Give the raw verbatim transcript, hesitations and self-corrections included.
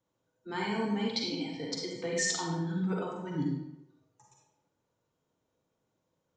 Male mating effort is based on the number of women.